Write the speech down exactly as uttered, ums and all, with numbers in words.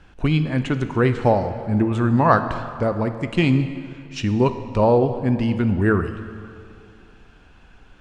Queen entered the great hall, and it was remarked that, like the king, she looked dull and even weary.